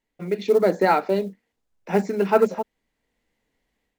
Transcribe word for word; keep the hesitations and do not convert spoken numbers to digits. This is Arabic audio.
كملش ربع ساعه، فاهم؟ تحس ان الحدث حصل.